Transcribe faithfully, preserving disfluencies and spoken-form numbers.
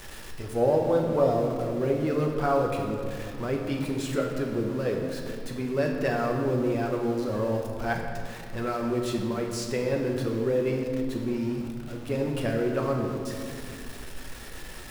If all went well, a regular palanquin might be constructed with legs to be let down when the animals are all packed, and on which it might stand until ready to be again carried onwards.